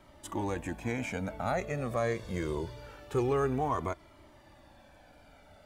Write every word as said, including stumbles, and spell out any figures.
School education, I invite you to learn more about